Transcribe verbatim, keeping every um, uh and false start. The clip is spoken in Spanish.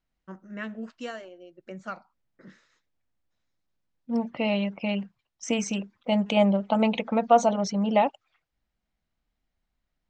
Me angustia de, de- de pensar. Ok, ok. Sí, sí, te entiendo. También creo que me pasa algo similar.